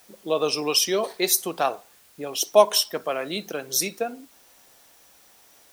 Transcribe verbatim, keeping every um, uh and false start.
La desolació és total, i els pocs que per allí transiten